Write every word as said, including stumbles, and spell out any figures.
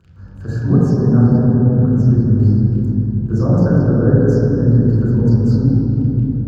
Verschmutzt den Nachthimmel künstlich nicht. Besonders wenn es bewölkt ist, empfinde ich Verschmutzung zu.